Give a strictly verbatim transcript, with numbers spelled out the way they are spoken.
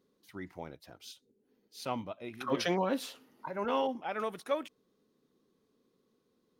three-point attempts. Somebody coaching wise, I don't know. I don't know if it's coaching.